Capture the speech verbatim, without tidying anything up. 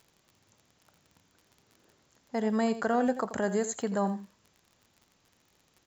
ремейк ролика про детский дом